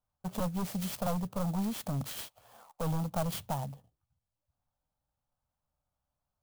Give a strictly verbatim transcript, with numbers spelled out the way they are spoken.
que havia se distraído por alguns instantes, olhando para a espada.